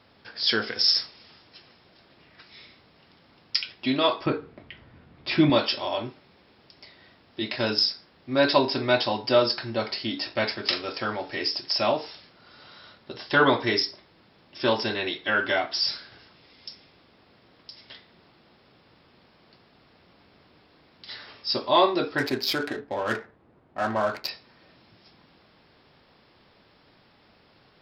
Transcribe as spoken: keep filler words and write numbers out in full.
surface. Do not put too much on, because metal to metal does conduct heat better than the thermal paste itself, but the thermal paste fills in any air gaps. So on the printed circuit board are marked